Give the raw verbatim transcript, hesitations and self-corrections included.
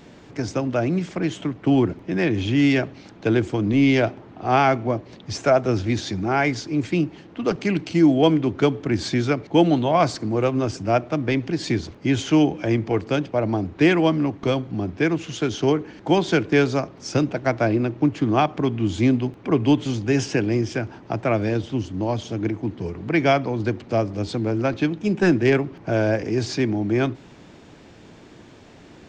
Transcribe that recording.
A questão da infraestrutura, energia, telefonia, água, estradas vicinais, enfim, tudo aquilo que o homem do campo precisa, como nós que moramos na cidade também precisa. Isso é importante para manter o homem no campo, manter o sucessor. Com certeza, Santa Catarina continuar produzindo produtos de excelência através dos nossos agricultores. Obrigado aos deputados da Assembleia Legislativa que entenderam eh, esse momento.